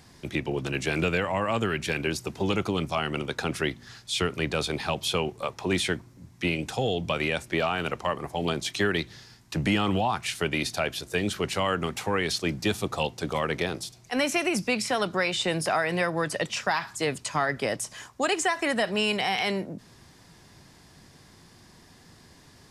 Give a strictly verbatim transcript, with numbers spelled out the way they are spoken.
people with an agenda. There are other agendas. The political environment of the country certainly doesn't help. So uh, police are being told by the F B I and the Department of Homeland Security to be on watch for these types of things, which are notoriously difficult to guard against. And they say these big celebrations are, in their words, attractive targets. What exactly did that mean? And